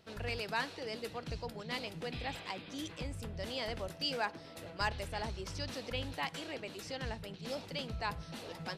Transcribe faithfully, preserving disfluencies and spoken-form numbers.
relevante del deporte comunal encuentras aquí en Sintonía Deportiva, los martes a las dieciocho treinta y repetición a las veintidós treinta.